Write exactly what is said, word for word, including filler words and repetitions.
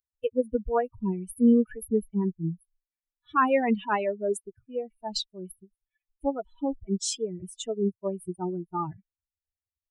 It was the boy choir singing Christmas anthems. Higher and higher rose the clear, fresh voices, full of hope and cheer, as children's voices always are.